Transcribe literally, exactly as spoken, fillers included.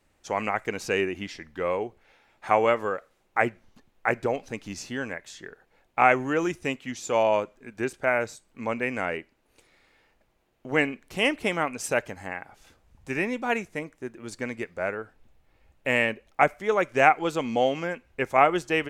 So I'm not going to say that he should go. However, I I don't think he's here next year. I really think you saw this past Monday night when Cam came out in the second half, did anybody think that it was going to get better? And I feel like that was a moment, if I was David